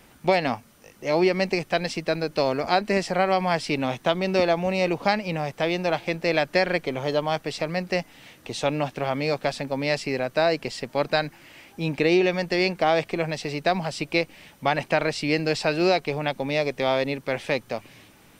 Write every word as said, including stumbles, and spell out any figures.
Bueno, obviamente que están necesitando todo. Antes de cerrar vamos a decir, nos están viendo de la Muni de Luján y nos está viendo la gente de la Terre, que los he llamado especialmente, que son nuestros amigos que hacen comida deshidratada y que se portan increíblemente bien cada vez que los necesitamos, así que van a estar recibiendo esa ayuda, que es una comida que te va a venir perfecto.